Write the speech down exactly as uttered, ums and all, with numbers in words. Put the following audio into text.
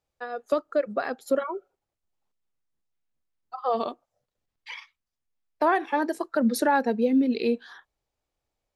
فكر بقى بسرعة. اه طبعا الحيوان ده فكر بسرعة، طب يعمل ايه؟